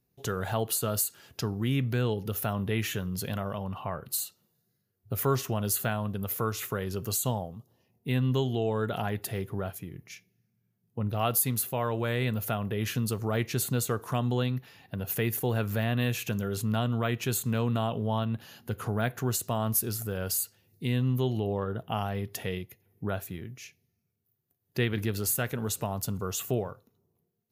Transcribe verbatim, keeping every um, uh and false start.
helps us to rebuild the foundations in our own hearts. The first one is found in the first phrase of the psalm, "In the Lord I take refuge." When God seems far away and the foundations of righteousness are crumbling and the faithful have vanished and there is none righteous, no, not one, the correct response is this, "In the Lord I take refuge." David gives a second response in verse four.